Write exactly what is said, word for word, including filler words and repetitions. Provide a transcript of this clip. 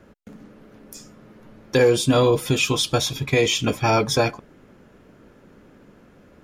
There is no official specification of how exactly